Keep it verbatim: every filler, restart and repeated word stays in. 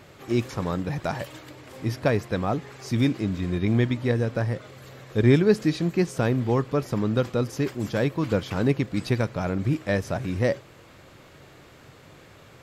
एक समान रहता है। इसका इस्तेमाल सिविल इंजीनियरिंग में भी किया जाता है। रेलवे स्टेशन के साइन बोर्ड पर समंदर तल से ऊंचाई को दर्शाने के पीछे का कारण भी ऐसा ही है।